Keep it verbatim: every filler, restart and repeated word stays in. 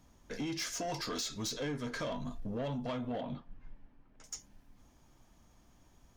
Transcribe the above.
Each fortress was overcome one by one.